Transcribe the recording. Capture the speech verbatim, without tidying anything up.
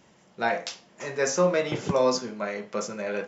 like and there's so many flaws with my personality